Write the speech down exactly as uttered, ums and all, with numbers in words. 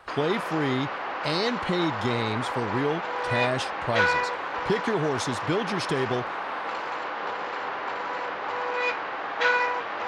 Play free and paid games for real cash prizes. Pick your horses, build your stable,